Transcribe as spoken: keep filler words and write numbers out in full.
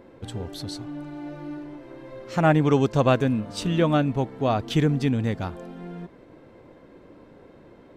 주옵소서. 하나님으로부터 받은 신령한 복과 기름진 은혜가